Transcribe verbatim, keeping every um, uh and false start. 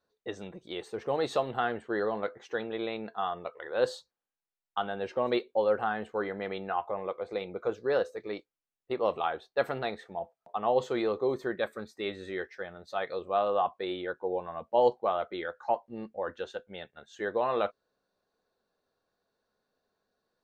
isn't the case. There's going to be some times where you're going to look extremely lean and look like this, and then there's going to be other times where you're maybe not going to look as lean, because realistically, people have lives, different things come up, and also you'll go through different stages of your training cycles, whether that be you're going on a bulk, whether it be you're cutting, or just at maintenance. So you're going to look